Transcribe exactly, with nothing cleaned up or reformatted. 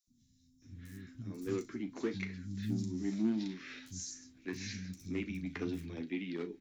Um, they were pretty quick to remove this, maybe because of my video